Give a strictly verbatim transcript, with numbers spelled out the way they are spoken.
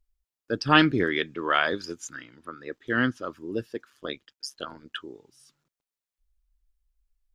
The time period derives its name from the appearance of lithic flaked stone tools.